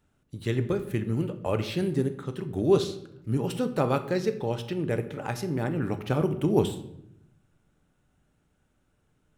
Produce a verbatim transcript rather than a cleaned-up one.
ییٚلہ بہٕ فلمہ ہنٛد آڈیشن دنہٕ خٲطرٕ گوس، مےٚ اوس نہٕ توقع ز کاسٹنگ ڈایریکٹر آسہ میانہ لۄکچارک دوست۔